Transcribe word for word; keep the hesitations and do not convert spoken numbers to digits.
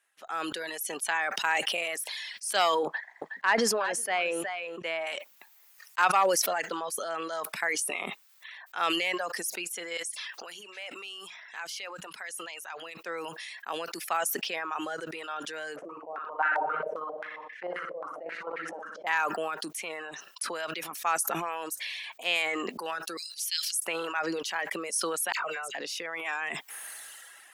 um, during this entire podcast. So I just want to say that I've always felt like the most unloved person. Um, Nando could speak to this. When he met me, I've shared with him personal things I went through. I went through foster care, my mother being on drugs, me going through a lot of mental, physical, and sexual abuse as a child, going through ten, twelve different foster homes, and going through self-esteem. I've even tried to commit suicide when I was at a Sherian.